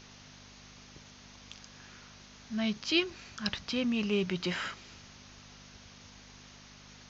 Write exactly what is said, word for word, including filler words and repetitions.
найти артемий лебедев